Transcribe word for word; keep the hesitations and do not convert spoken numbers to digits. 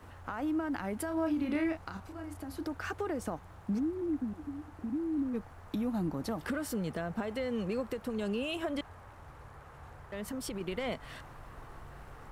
아이만 알자와히리를 아프가니스탄 수도 카불에서 음, 이용한 거죠? 그렇습니다. 바이든 미국 대통령이 현지 삼십일 일에